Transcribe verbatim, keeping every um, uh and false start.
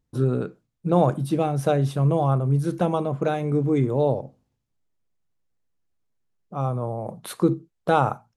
ズの一番最初のあの水玉のフライング V をあの作った